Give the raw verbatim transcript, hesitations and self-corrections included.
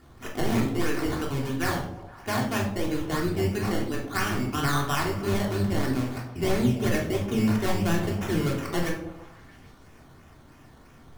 Irresistible result. Start by saving thirty-three percent with Prime on our body care and candles. Then you get a fifteen cent bunch of tulips that are